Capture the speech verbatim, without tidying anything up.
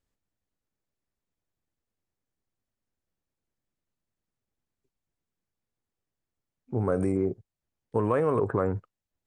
هما دي اونلاين ولا اوفلاين؟